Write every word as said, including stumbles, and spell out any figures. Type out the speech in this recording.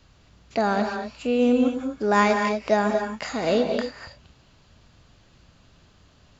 Does Jim like the cake?